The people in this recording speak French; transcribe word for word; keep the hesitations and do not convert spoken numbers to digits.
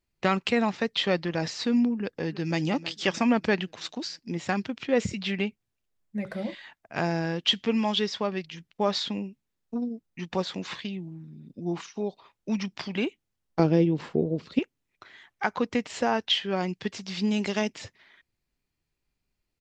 dans lequel en fait tu as de la semoule euh, de manioc qui ressemble un peu à du couscous, mais c'est un peu plus acidulé. D'accord. Euh, tu peux le manger soit avec du poisson ou du poisson frit ou, ou au four ou du poulet, pareil au four ou frit. À côté de ça, tu as une petite vinaigrette